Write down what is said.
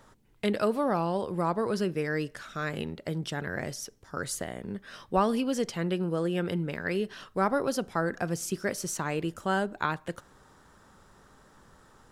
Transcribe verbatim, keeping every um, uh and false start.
And overall, Robert was a very kind and generous person. While he was attending William and Mary, Robert was a part of a secret society club at the